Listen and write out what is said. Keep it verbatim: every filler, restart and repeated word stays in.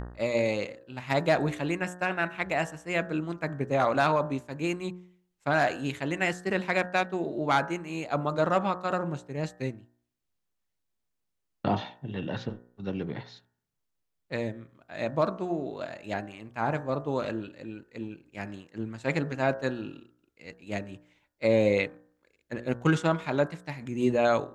آآ لحاجة ويخلّيني أستغنى عن حاجة أساسية بالمنتج بتاعه، لأ هو بيفاجئني فيخلّيني أشتري الحاجة بتاعته وبعدين إيه، أمّا أجرّبها أقرر ما اشتريهاش تاني. صح، للأسف ده اللي بيحصل. آمم، آآ برضه يعني أنت عارف برضه ال ال ال يعني المشاكل بتاعة ال آآ يعني آآ ال كل شوية محلات تفتح جديدة